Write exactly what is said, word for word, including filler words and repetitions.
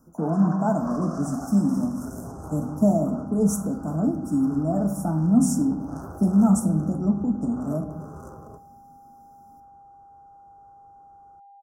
Come parole positive, perché queste parole killer fanno sì che il nostro interlocutore